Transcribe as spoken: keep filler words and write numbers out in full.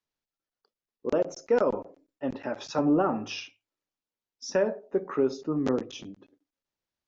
"Let's go and have some lunch," said the crystal merchant.